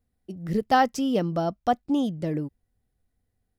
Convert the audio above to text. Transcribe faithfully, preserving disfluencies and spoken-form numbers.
ಘೃತಾಚಿ ಎಂಬ ಪತ್ನಿಯಿದ್ದಳು